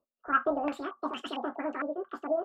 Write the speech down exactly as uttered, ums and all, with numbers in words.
O a Pitbull, no sé, és l'especialitat odontològica que estudia